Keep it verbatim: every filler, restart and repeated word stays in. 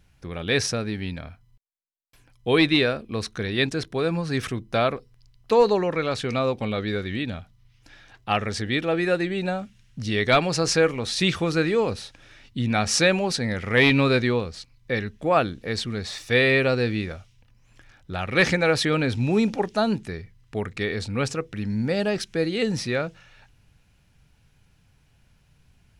naturaleza divina. Hoy día, los creyentes podemos disfrutar todo lo relacionado con la vida divina. Al recibir la vida divina, llegamos a ser los hijos de Dios y nacemos en el reino de Dios, el cual es una esfera de vida. La regeneración es muy importante porque es nuestra primera experiencia